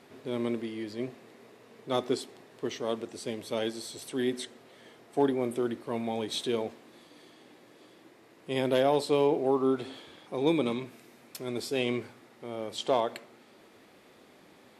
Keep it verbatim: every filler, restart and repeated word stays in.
that I'm going to be using. Not this push rod, but the same size. This is three eighths forty-one thirty chrome moly steel. And I also ordered aluminum in the same uh, stock.